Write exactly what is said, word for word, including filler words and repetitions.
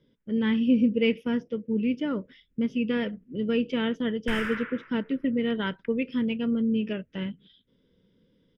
ना ही ब्रेकफास्ट तो भूल ही जाओ। मैं सीधा वही चार साढ़े चार बजे कुछ खाती हूँ, फिर मेरा रात को भी खाने का मन नहीं करता है।